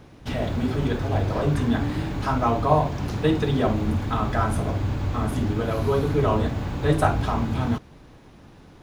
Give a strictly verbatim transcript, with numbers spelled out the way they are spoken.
แขกไม่ค่อยเยอะเท่าไหร่แต่ว่าจริงๆเนี่ยทางเราก็ได้เตรียมการสำหรับสิ่งนี้ไว้แล้วด้วยก็คือเราเนี่ยได้จัดทำ